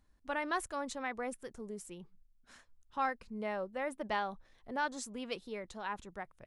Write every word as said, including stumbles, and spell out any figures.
But I must go and show my bracelet to Lucy. Hark, no, there's the bell, and I'll just leave it here till after breakfast.